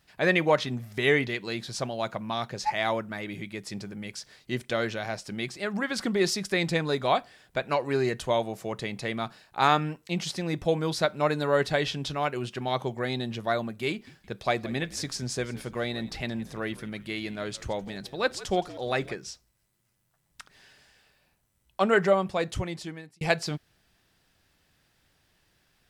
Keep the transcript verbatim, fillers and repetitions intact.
And then you watch in very deep leagues for someone like a Marcus Howard maybe who gets into the mix if Dozier has to mix. And Rivers can be a sixteen-team league guy, but not really a twelve or fourteen-teamer. Um, interestingly, Paul Millsap not in the rotation tonight. It was JaMychal Green and JaVale McGee that played the minutes, six and seven for Green and ten and three for McGee in those twelve minutes. But let's talk Lakers. Andre Drummond played twenty-two minutes. He had some